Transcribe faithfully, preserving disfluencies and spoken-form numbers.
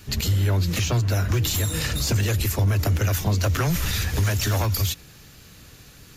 qui ont des chances d'aboutir. Ça veut dire qu'il faut remettre un peu la France d'aplomb, remettre l'Europe aussi.